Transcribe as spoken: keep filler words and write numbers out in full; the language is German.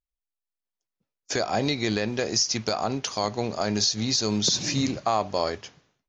Für einige Länder ist die Beantragung eines Visums viel Arbeit.